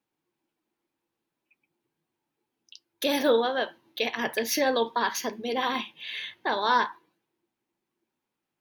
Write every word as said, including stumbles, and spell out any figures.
แกรู้ว่าแบบแกอาจจะเชื่อลมปากฉันไม่ได้ แต่ว่า